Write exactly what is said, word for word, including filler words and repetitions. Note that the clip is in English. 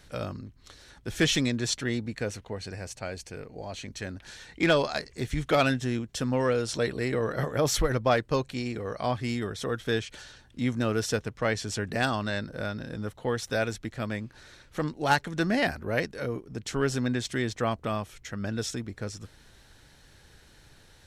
um, the fishing industry because, of course, it has ties to Washington. You know, if you've gone into Tamura's lately or, or elsewhere to buy poke or ahi or swordfish, you've noticed that the prices are down. And, and, and of course, that is becoming from lack of demand, right? Uh, the tourism industry has dropped off tremendously because of the